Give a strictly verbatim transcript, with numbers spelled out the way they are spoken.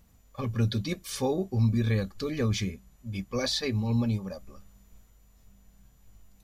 El prototip fou un bireactor lleuger, biplaça i molt maniobrable.